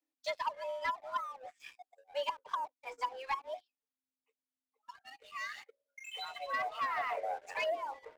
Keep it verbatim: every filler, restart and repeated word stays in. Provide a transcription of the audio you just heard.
Just open those gloves. We got posters. Are you ready? One card. One card. It's for you.